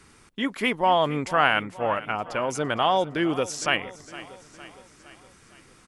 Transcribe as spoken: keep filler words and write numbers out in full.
You keep on trying for it, I tells him, and I'll do the same.